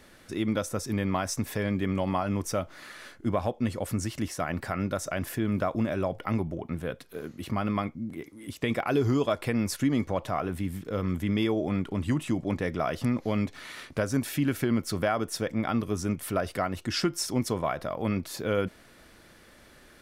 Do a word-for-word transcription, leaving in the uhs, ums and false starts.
Eben, dass das in den meisten Fällen dem normalen Nutzer überhaupt nicht offensichtlich sein kann, dass ein Film da unerlaubt angeboten wird. Ich meine, man, ich denke, alle Hörer kennen Streaming-Portale wie ähm, Vimeo und, und YouTube und dergleichen. Und da sind viele Filme zu Werbezwecken, andere sind vielleicht gar nicht geschützt und so weiter. Und äh,